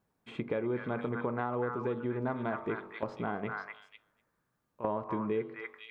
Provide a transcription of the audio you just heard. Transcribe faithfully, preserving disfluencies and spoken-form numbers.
sikerült, mert amikor nála volt az egy gyűrű, nem merték használni a tündék.